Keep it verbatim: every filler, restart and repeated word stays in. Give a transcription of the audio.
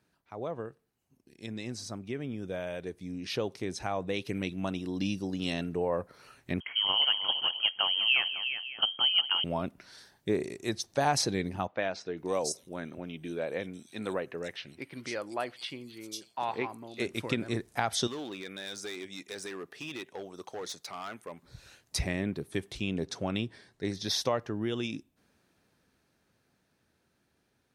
However, in the instance I'm giving you, that if you show kids how they can make money legally and or and want, it's fascinating how fast they grow when, when you do that, and in the right direction. It can be a life-changing aha it, moment it, it for can, them. It, absolutely, and as they if you, as they repeat it over the course of time, from ten to fifteen to twenty, they just start to really